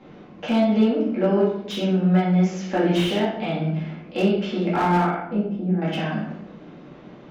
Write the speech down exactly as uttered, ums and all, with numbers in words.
Ken Lim, Low Jimenez Felicia and A P Rajah.